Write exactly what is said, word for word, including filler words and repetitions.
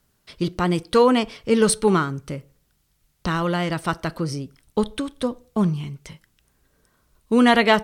il panettone e lo spumante. Paola era fatta così, o tutto o niente. Una ragazza